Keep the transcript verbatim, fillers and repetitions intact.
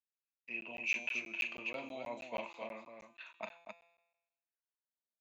Et donc tu peux, tu peux vraiment avoir euh,